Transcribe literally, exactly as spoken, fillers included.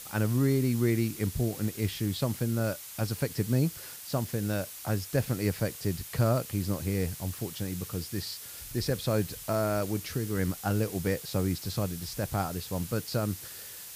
and a really, really important issue, something that has affected me, something that has definitely affected Kirk. He's not here, unfortunately, because this this episode uh, would trigger him a little bit, so he's decided to step out of this one. But um,